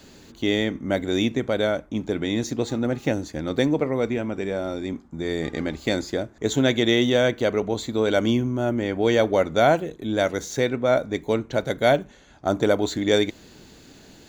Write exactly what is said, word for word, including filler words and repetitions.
que me acredite para intervenir en situación de emergencia. No tengo prerrogativa en materia de, de emergencia. Es una querella que, a propósito de la misma, me voy a guardar la reserva de contraatacar ante la posibilidad de que